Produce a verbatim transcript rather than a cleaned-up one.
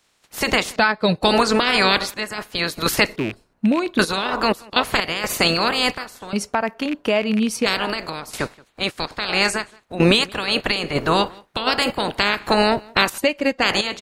se destacam como os maiores desafios do setor. Muitos órgãos oferecem orientações para quem quer iniciar um negócio. Em Fortaleza, o microempreendedor pode contar com a Secretaria de